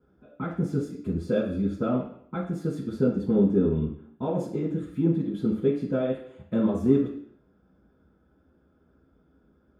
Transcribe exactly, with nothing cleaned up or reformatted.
achtenzestig, ik heb de cijfers hier staan, achtenzestig procent is momenteel een alleseter, vierentwintig procent flexitariër en maar zeven